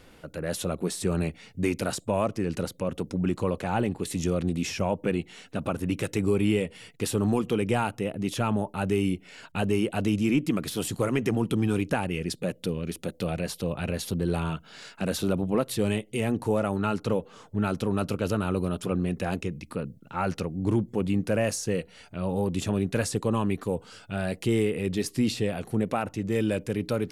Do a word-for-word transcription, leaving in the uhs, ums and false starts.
Adesso la questione dei trasporti, del trasporto pubblico locale in questi giorni di scioperi da parte di categorie che sono molto legate, diciamo, a dei, a dei, a dei diritti, ma che sono sicuramente molto minoritarie rispetto, rispetto al resto, al resto della, al resto della popolazione. E ancora un altro, un altro, un altro caso analogo, naturalmente anche di altro gruppo di interesse eh, o diciamo di interesse economico eh, che gestisce alcune parti del territorio